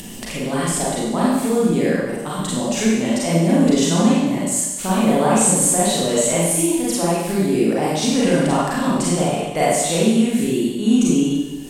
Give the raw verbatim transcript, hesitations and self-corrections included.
Can last up to one full year with optimal treatment and no additional maintenance. Find a licensed specialist and see if it's right for you at juvederm dot com today. That's J U V E D